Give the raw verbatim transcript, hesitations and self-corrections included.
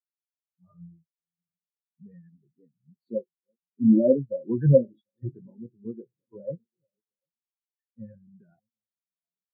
Um, man and again. So in light of that, we're going to take a moment and we're going to pray. And uh,